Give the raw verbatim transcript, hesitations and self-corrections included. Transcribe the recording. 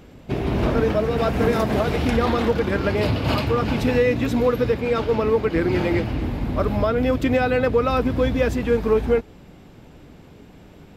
अगर ये मलबा बात करें आप, यहाँ देखिए यहाँ मलबों के ढेर लगे। आप थोड़ा पीछे जाइए, जिस मोड़ पे देखेंगे आपको मलबों के ढेर मिलेंगे। और माननीय उच्च न्यायालय ने बोला कि कोई भी ऐसी जो इंक्रोचमेंट